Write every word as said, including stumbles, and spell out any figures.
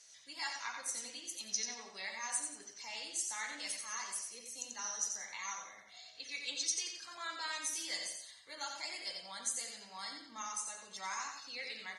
We have opportunities in general warehousing with pay starting as high as fifteen dollars per hour. If you're interested, come on by and see us. We're located at one seventy-one Mall Circle Drive here in Murfreesboro.